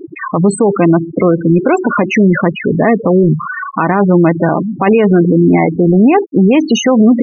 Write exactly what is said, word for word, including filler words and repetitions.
высокая настройка. Не просто хочу, не хочу, да, это ум, а разум — это полезно для меня это или нет. И есть еще внутренний